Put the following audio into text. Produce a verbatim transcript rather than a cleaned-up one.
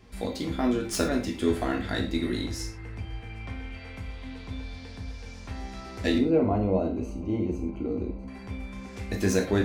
fourteen seventy-two Fahrenheit degrees. A user manual in the C D is included. It is equipped